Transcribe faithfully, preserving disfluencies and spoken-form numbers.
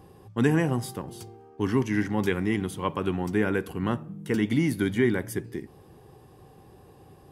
En dernière instance, au jour du jugement dernier, il ne sera pas demandé à l'être humain quelle Église de Dieu il a acceptée.